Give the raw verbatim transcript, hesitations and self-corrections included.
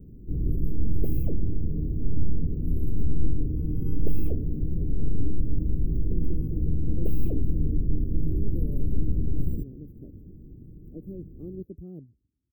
Okay, on with the pod.